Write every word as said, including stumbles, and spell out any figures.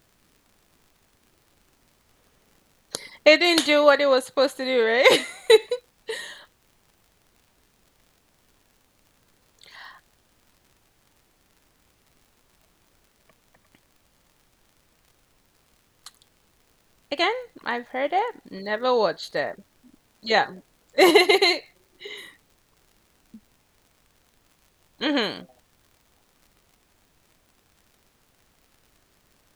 It didn't do what it was supposed to do, right? Again, I've heard it, never watched it. Yeah. hmm